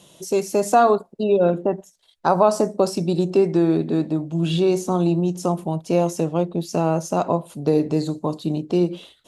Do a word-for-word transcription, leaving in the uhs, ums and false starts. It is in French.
C'est, c'est ça aussi, euh, cette- avoir cette possibilité de, de, de bouger sans limite, sans frontières. C'est vrai que ça, ça offre des, des opportunités.